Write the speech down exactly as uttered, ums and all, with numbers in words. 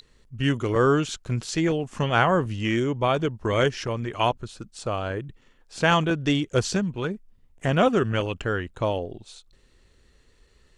Buglers, concealed from our view by the brush on the opposite side, sounded the assembly and other military calls.